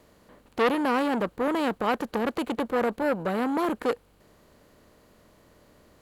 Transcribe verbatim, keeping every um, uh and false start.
தெருநாய் அந்த பூனைய பார்த்து துரத்திக்கிட்டு போறப்போ பயமா இருக்கு.